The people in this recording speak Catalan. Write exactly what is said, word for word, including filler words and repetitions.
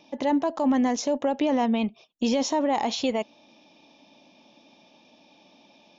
la trampa com en el seu propi element, i ja sabrà eixir d'aquesta